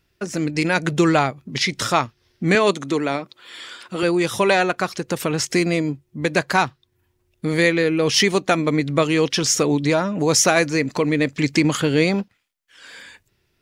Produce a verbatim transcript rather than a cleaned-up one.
זו מדינה גדולה, בשטחה, מאוד גדולה, הרי הוא יכול היה לקחת את הפלסטינים בדקה, ולהושיב אותם במדבריות של סעודיה, הוא עשה את זה עם כל מיני פליטים אחרים,